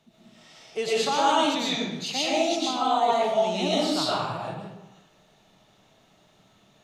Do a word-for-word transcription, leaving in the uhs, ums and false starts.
is trying to change my life on the inside